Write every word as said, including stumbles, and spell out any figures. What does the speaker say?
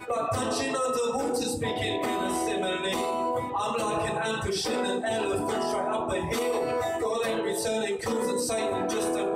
Like punching underwater, speaking in a simile. I'm like an ant pushing an elephant straight up a hill. God ain't returning calls and Satan just a